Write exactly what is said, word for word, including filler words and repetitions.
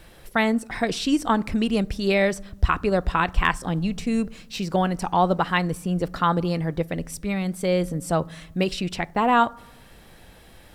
Friends, her she's on Comedian Pierre's popular podcast on YouTube. She's going into all the behind the scenes of comedy and her different experiences. And so make sure you check that out.